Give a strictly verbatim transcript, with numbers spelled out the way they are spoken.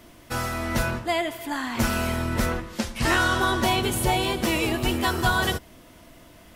Let it fly. Come on, baby, say it. Do you think I'm gonna